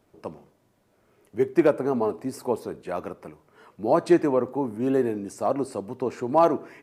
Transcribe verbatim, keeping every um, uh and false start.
ఉత్తమం. వ్యక్తిగతంగా మనం తీసుకోవాల్సిన జాగ్రత్తలు, మోచేతి వరకు వీలైనన్ని సార్లు సబ్బుతో సుమారు